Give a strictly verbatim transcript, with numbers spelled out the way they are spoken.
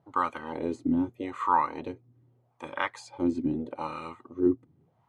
brother is Matthew Freud, the ex-husband of Rup